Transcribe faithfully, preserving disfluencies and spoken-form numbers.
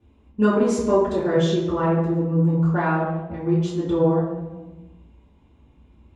Nobody spoke to her as she glided through the moving crowd and reached the door.